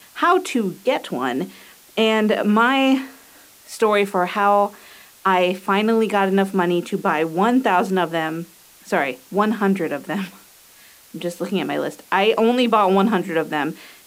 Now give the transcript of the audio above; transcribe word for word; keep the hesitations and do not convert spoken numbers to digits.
how to get one. And my story for how I finally got enough money to buy one thousand of them, sorry, one hundred of them. I'm just looking at my list. I only bought one hundred of them